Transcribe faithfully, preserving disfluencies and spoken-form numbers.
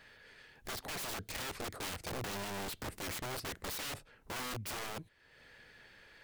These courses are carefully crafted by numerous professionals like myself, Roy, John,